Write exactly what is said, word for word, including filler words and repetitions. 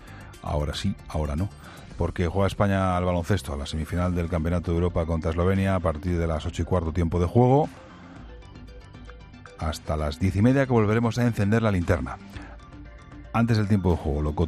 ahora sí, ahora no, porque juega España al baloncesto a la semifinal del Campeonato de Europa contra Eslovenia a partir de las ocho y cuarto tiempo de juego, hasta las diez y media, que volveremos a encender la linterna. Antes del tiempo de juego, lo